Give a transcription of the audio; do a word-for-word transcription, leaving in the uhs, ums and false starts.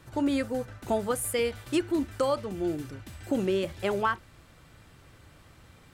Comigo, com você e com todo mundo. Comer é um ato